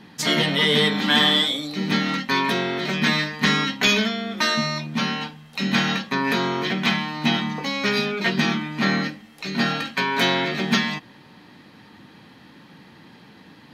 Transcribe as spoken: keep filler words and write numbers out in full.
sitting in Maine.